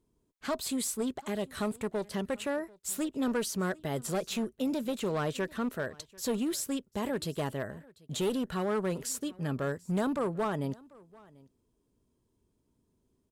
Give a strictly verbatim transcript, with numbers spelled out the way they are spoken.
Helps you sleep at a comfortable temperature? Sleep Number smart beds let you individualize your comfort, so you sleep better together. J D Power ranks Sleep Number number one in